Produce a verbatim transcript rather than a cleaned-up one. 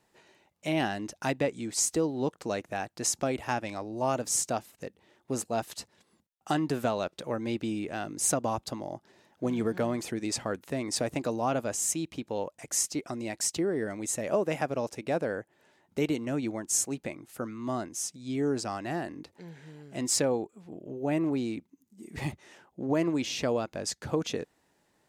And I bet you still looked like that despite having a lot of stuff that was left undeveloped or maybe um, suboptimal when you were going through these hard things. So I think a lot of us see people exter- on the exterior and we say, oh, they have it all together. They didn't know you weren't sleeping for months, years on end. Mm-hmm. And so when we when we show up as coaches,